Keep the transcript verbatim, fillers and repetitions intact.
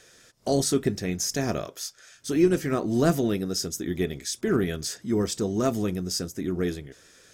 also contain stat ups. So even if you're not leveling in the sense that you're gaining experience, you are still leveling in the sense that you're raising your...